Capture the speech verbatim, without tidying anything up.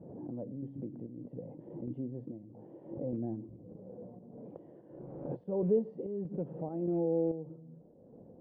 and let you speak through me today. In Jesus' name, amen. So this is the final